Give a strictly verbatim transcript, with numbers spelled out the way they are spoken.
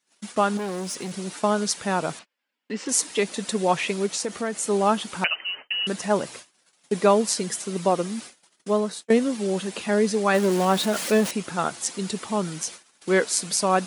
by mills into the finest powder. This is subjected to washing, which separates the lighter part metallic. The gold sinks to the bottom, while a stream of water carries away the lighter, earthy parts into ponds, where it subsides